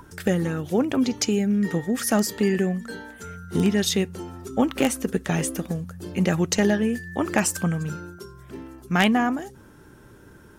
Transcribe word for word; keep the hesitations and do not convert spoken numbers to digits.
Quelle rund um die Themen Berufsausbildung, Leadership und Gästebegeisterung in der Hotellerie und Gastronomie. Mein Name